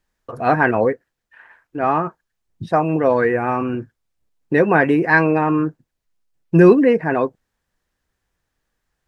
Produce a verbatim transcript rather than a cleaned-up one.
ở Hà Nội đó. Xong rồi um, nếu mà đi ăn um, nướng đi Hà Nội